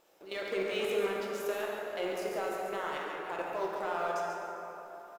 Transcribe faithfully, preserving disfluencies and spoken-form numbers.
New York Came Base in Manchester in two thousand nine had a full crowd